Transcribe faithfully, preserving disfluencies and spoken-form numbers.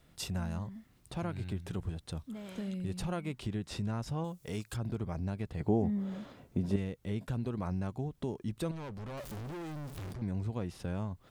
지나요. 음. 철학의 음. 길 들어보셨죠? 네. 네. 이제 철학의 길을 지나서 에이칸도를 만나게 되고 음. 이제 에이칸도를 만나고 또 입장료가 무료인 명소가 있어요.